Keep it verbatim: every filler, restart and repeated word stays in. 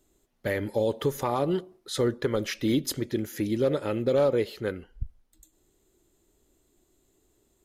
Beim Autofahren sollte man stets mit den Fehlern anderer rechnen.